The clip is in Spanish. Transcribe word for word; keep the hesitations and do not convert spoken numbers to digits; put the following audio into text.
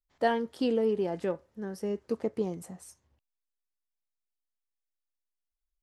tranquilo, diría yo. No sé, ¿tú qué piensas?